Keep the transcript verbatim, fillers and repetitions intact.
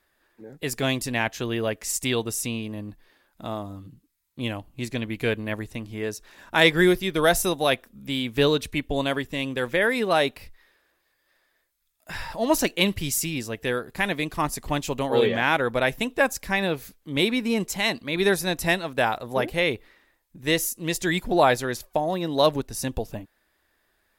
yeah. is going to naturally like steal the scene, and um, you know, he's going to be good in everything he is. I agree with you. The rest of like the village people and everything, they're very like almost like N P Cs. Like they're kind of inconsequential, don't really oh, yeah. matter. But I think that's kind of maybe the intent. Maybe there's an intent of that, of like, mm-hmm. hey, this Mister Equalizer is falling in love with the simple thing.